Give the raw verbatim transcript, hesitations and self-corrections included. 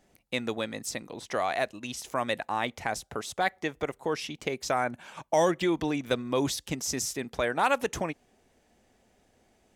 in the women's singles draw, at least from an eye test perspective. But of course, she takes on arguably the most consistent player, not of the twenty